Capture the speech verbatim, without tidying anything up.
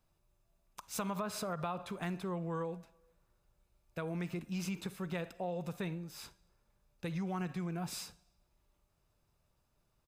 Some of us are about to enter a world that will make it easy to forget all the things that you want to do in us.